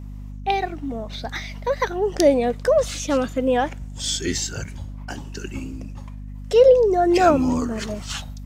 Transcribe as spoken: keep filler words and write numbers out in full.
hermosa. Estamos acá con un señor. ¿Cómo se llama, señor? César Antolín. Qué lindo nombre.